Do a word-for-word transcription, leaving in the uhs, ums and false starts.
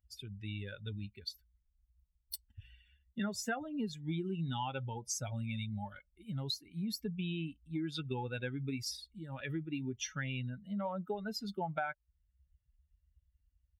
the uh, the weakest. You know, selling is really not about selling anymore. You know, it used to be years ago that everybody's, you know, everybody would train and, you know, and go, and this is going back